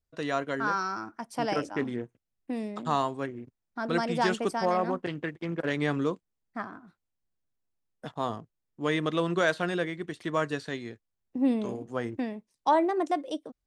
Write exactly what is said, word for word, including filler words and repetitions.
तैयार कर ले हाँ अच्छा टीचर्स लगेगा। के लिए। हम्म। हाँ वही, हाँ मतलब तुम्हारी जान टीचर्स को पहचान है थोड़ा ना। बहुत एंटरटेन करेंगे हम लोग। हाँ। हाँ वही, मतलब उनको ऐसा नहीं लगे कि पिछली बार जैसा ही है। तो हम्म। वही। हम्म। और ना मतलब एक